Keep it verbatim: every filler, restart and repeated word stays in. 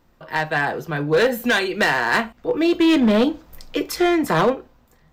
ever. It was my worst nightmare. But me being me, it turns out